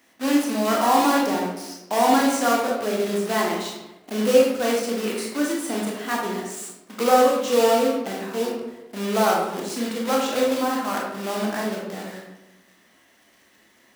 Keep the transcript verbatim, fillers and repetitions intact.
Once more all my doubts, all my self-upbraidings vanished, and gave place to the exquisite sense of happiness, the glow of joy and hope and love which seemed to rush over my heart the moment I looked at her.